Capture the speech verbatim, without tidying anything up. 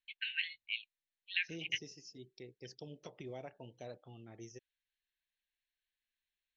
Sí, sí, sí, sí, que, que es como un capibara con cara, con nariz de...